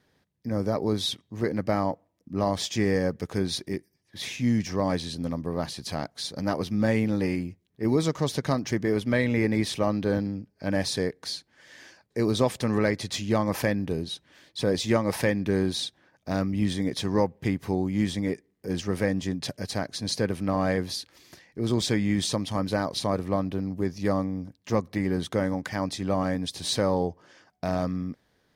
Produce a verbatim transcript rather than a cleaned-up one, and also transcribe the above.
you know, that was written about last year because it was huge rises in the number of acid attacks. And that was mainly, it was across the country, but it was mainly in East London and Essex. It was often related to young offenders. So it's young offenders um, using it to rob people, using it as revenge attacks instead of knives. It was also used sometimes outside of London with young drug dealers going on county lines to sell um,